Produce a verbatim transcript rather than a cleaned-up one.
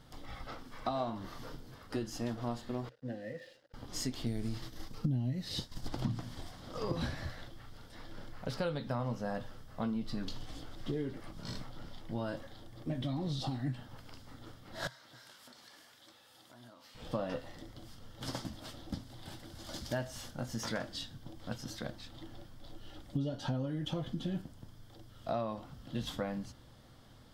Um, Good Sam Hospital. Nice. Security. Nice. Oh. I just got a McDonald's ad on YouTube. Dude. What? McDonald's is hiring. I know. But that's that's a stretch. That's a stretch. Was that Tyler you're talking to? Oh, just friends.